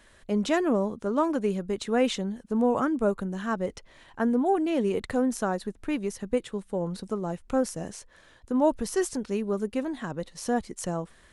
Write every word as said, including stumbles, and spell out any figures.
In general, the longer the habituation, the more unbroken the habit, and the more nearly it coincides with previous habitual forms of the life process, the more persistently will the given habit assert itself.